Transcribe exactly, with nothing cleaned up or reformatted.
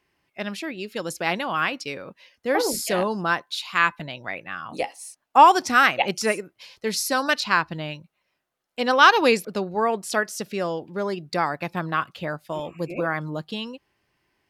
and I'm sure you feel this way. I know I do. There's oh, so yeah. much happening right now. Yes. All the time. Yes. It's like there's so much happening. In a lot of ways, the world starts to feel really dark if I'm not careful mm-hmm. with where I'm looking.